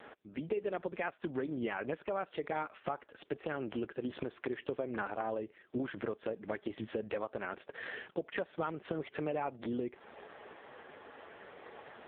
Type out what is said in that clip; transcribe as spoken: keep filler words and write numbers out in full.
Vítejte na podcastu Brain V R. Dneska vás čeká fakt speciální díl, který jsme s Krištofem nahráli už v roce dva tisíce devatenáct. Občas vám sem chceme dát díly,